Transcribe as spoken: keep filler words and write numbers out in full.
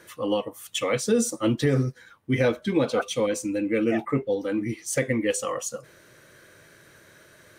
a lot of choices until we have too much of choice, and then we're a little yeah. crippled and we second guess ourselves.